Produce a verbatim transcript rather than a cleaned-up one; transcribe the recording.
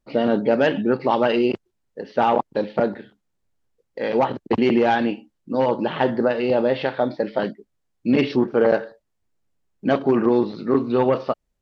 طلعنا الجبل، بنطلع بقى ايه الساعه واحدة الفجر، آه، واحدة بالليل يعني، نقعد لحد بقى ايه يا باشا خمسة الفجر، نشوي الفراخ، ناكل رز رز اللي هو